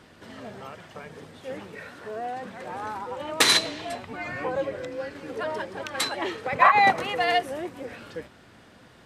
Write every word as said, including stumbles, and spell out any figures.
Not trying to shoot. Good job. Touch, touch, touch, touch, touch. Right there, Beavis.